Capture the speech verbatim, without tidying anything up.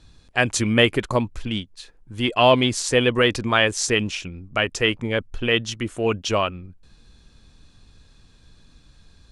And to make it complete, the army celebrated my ascension by taking a pledge before John.